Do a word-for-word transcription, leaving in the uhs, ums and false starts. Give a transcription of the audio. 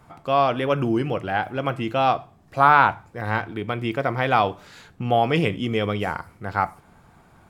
ก็เรียกว่าดูไม่หมดแล้วแล้วบางทีก็พลาดนะฮะหรือบางทีก็ทำให้เรามองไม่เห็นอีเมลบางอย่างนะครับ